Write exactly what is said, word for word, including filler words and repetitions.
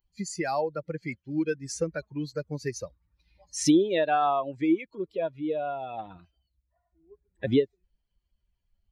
oficial da Prefeitura de Santa Cruz da Conceição. Sim, era um veículo que havia, havia